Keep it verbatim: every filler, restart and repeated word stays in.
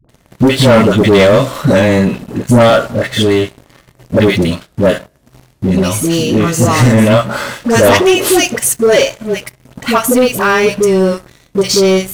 making out the video, and it's not actually everything, but you know, see, you know. Well, so, that makes like split. Like housemates, I do dishes,